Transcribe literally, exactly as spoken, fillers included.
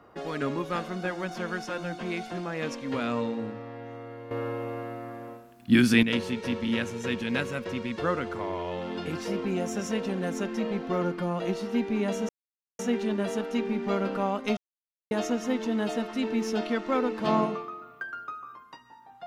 Bueno, move on from there when server-side learn P H P MySQL. Using H T T P, S S H, and S F T P protocol. H T T P, S S H, and S F T P protocol. H T T P, S S H, and S F T P protocol. H T T P, S S H, and S F T P secure protocol.